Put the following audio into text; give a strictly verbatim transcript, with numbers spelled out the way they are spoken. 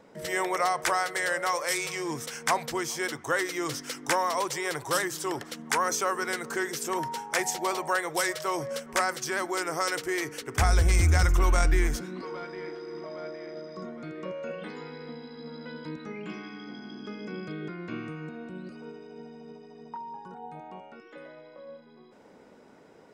Viewing with our primary, no A Us. I'm push shit to great use. Growing O G in the grapes too. Growing sherbet in the cookies too. H Wheeler bring it way through. Private jet with a hundred P. The pilot, he ain't got a clue about this.